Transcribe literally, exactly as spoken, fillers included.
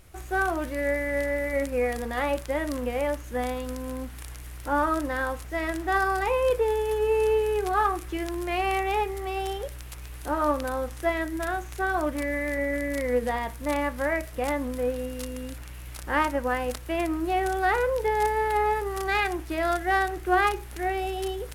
Soldier, hear the nightingale sing. Oh, now send the lady, won't you marry me? Oh, no, send the soldier, that never can be. I've a wife in New London and children quite three.